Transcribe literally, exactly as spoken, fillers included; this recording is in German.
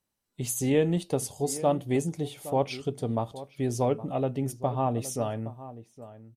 Ich sehe nicht, dass Russland wesentliche Fortschritte macht, wir sollten allerdings beharrlich sein.